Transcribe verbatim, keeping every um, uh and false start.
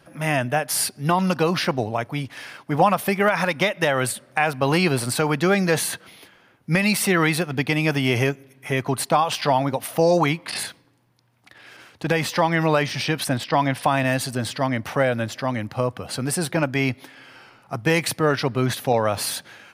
man, that's non-negotiable. Like we we want to figure out how to get there as, as believers. And so we're doing this mini-series at the beginning of the year here, here called Start Strong. We've got four weeks. Today, strong in relationships, then strong in finances, then strong in prayer, and then strong in purpose. And this is going to be a big spiritual boost for us.